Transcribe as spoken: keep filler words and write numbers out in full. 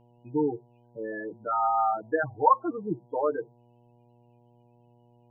do, é, da derrota do Vitória